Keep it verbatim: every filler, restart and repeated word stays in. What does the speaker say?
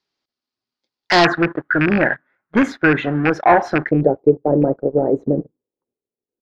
As with the premiere, this version was also conducted by Michael Riesman.